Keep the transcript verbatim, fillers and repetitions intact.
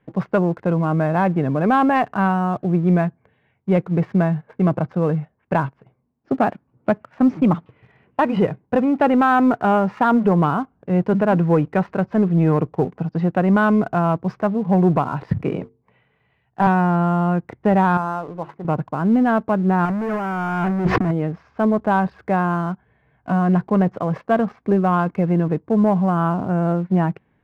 postavu, kterou máme rádi nebo nemáme a uvidíme, jak bychom s nima pracovali v práci. Super, tak jsem s nima. Takže první tady mám uh, Sám doma, je to teda dvojka, Ztracen v New Yorku, protože tady mám uh, postavu holubářky, uh, která vlastně byla taková nenápadná, milá, nicméně samotářská, uh, nakonec ale starostlivá, Kevinovi pomohla uh, v nějaké